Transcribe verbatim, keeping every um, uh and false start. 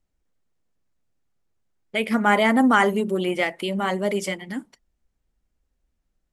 Like हमारे यहाँ ना मालवी बोली जाती है, मालवा रीजन है ना।